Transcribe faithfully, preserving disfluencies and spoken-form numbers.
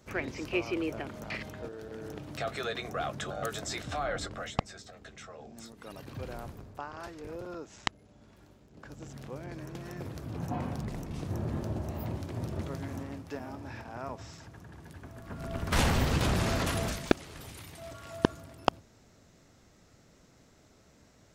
Prints in case you need them. Calculating route to emergency fire suppression system controls. We're gonna put out fires, cause it's burning. Burning down the house.